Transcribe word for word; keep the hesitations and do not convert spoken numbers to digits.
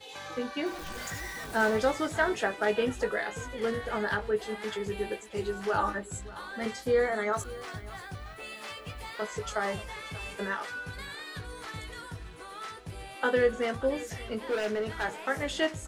Thank you. Uh, there's also a soundtrack by Gangsta Grass, linked on the Appalachian Features Exhibits page as well. And it's linked here, and I also want to try them out. Other examples include our mini-class partnerships,